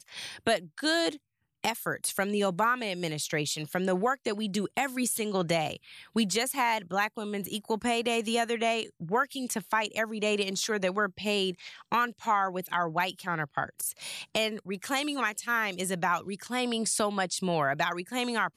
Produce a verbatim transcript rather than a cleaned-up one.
but good efforts from the Obama administration, from the work that we do every single day. We just had Black Women's Equal Pay Day the other day, working to fight every day to ensure that we're paid on par with our white counterparts. And Reclaiming My Time is about reclaiming so much more, about reclaiming our